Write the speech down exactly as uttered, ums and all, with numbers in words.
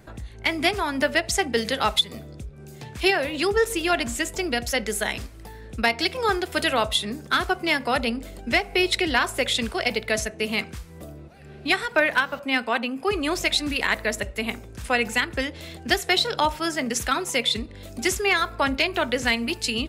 and then on the Website Builder option. Here you will see your existing website design. By clicking on the footer option, आप अपने according web page के last section को edit कर सकते हैं। यहाँ पर आप अपने अकॉर्डिंग कोई न्यू सेक्शन भी ऐड कर सकते हैं। For example the special offers and discount section, जिसमें आप कंटेंट और डिजाइन भी चेंज